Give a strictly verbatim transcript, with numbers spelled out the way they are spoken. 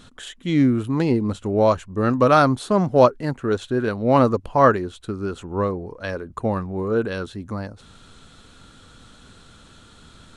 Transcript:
Excuse me, Mister Washburn, but I'm somewhat interested in one of the parties to this row, added Cornwood as he glanced.